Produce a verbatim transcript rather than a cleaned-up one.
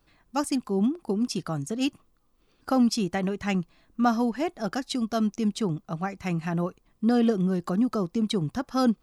Vaccine cúm cũng chỉ còn rất ít. Không chỉ tại nội thành, mà hầu hết ở các trung tâm tiêm chủng ở ngoại thành Hà Nội, nơi lượng người có nhu cầu tiêm chủng thấp hơn,